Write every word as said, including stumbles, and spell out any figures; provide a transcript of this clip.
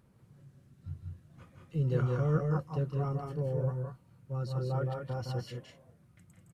In the heart of the ground floor was a large passage.